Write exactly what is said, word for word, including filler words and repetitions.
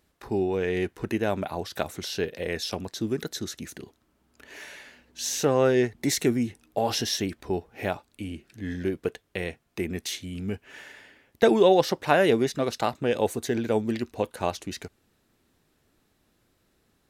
på, øh, på det der med afskaffelse af sommertid-vintertidsskiftet. Så øh, det skal vi også se på her i løbet af denne time. Derudover så plejer jeg vist nok at starte med at fortælle lidt om, hvilke podcast vi skal